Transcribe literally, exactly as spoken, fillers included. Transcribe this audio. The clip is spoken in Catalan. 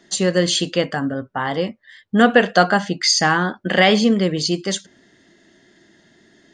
del xiquet amb el pare, no pertoca fixar règim de visites